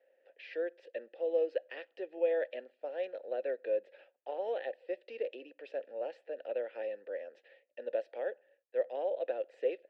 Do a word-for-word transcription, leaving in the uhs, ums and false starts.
Shirts and polos, activewear, and fine leather goods, all at fifty to eighty percent less than other high-end brands. And the best part? They're all about safe,